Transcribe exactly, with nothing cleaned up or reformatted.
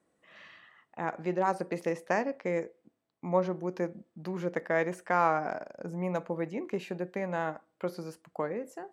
Відразу після істерики може бути дуже така різка зміна поведінки, що дитина просто заспокоюється,